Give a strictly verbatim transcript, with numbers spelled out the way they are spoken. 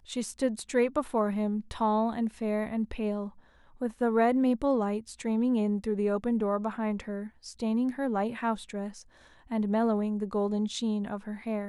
She stood straight before him, tall and fair and pale, with the red maple light streaming in through the open door behind her, staining her light house dress and mellowing the golden sheen of her hair.